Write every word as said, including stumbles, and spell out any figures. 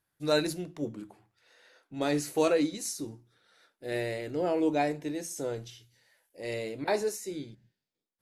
funcionalismo público. Mas fora isso, é, não é um lugar interessante. É, mas assim.